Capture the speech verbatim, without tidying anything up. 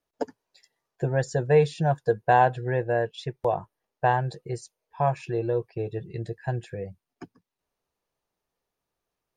The reservation of the Bad River Chippewa Band is partially located in the county.